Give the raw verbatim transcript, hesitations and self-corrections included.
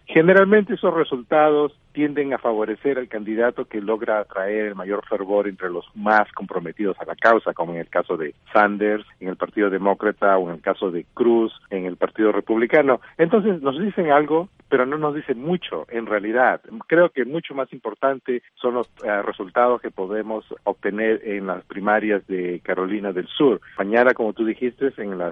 Generalmente esos resultados tienden a favorecer al candidato que logra atraer el mayor fervor entre los más comprometidos a la causa, como en el caso de Sanders, en el Partido Demócrata, o en el caso de Cruz, en el Partido Republicano. Entonces nos dicen algo, pero no nos dicen mucho, en realidad. Creo que mucho más importante son los uh, resultados que podemos obtener en las primarias de Carolina del Sur. Mañana, como tú dijiste, en las